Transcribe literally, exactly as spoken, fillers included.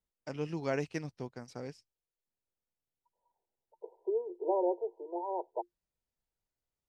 a los lugares que nos tocan, ¿sabes? Sí, la verdad que sí nos adaptamos.